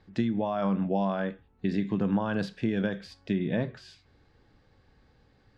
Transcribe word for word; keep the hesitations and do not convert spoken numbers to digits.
dy on y is equal to minus p of x dx.